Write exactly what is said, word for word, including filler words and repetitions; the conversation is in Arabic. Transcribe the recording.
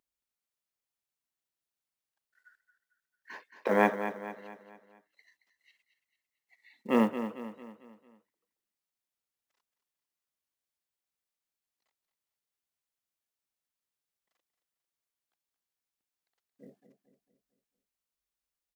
تمام. إمم.